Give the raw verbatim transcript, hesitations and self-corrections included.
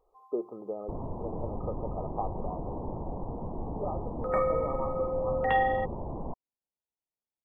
based on the damage, and, and the crystal kind of pops it out. Yeah, I can see something I want to